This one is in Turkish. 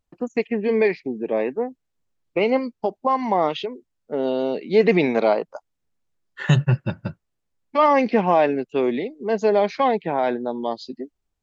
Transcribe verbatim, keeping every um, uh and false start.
sekiz bin beş yüz liraydı. Benim toplam maaşım e, yedi bin liraydı. Şu anki halini söyleyeyim. Mesela şu anki halinden bahsedeyim.